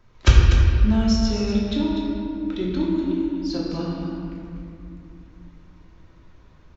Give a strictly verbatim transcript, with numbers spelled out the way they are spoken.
Настя и Артем придухли забавы.